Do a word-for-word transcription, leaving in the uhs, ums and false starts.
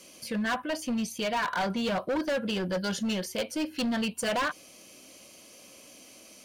s'iniciarà el dia u d'abril de dos mil setze i finalitzarà